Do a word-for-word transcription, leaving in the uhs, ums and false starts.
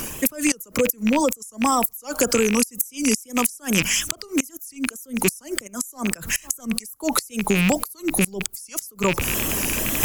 If овец, против молодца сама овца, которая носит сенью сено в сани. Потом везет Сенька Соньку с Санькой на санках. Санки скок, Сеньку в бок, Соньку в лоб, все в сугроб.